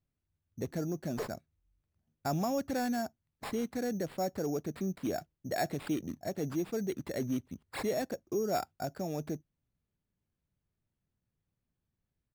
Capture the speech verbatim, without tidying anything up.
da karnukansa. Amma wata rana sai ya tarar da fatar wata tunkiya da aka feɗe aka jefar da ita a gefe, sai aka ɗora a kan wata